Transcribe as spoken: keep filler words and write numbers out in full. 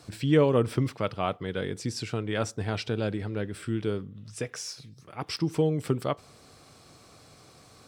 vier oder fünf Quadratmeter. Jetzt siehst du schon, die ersten Hersteller, die haben da gefühlte sechs Abstufungen, fünf Ab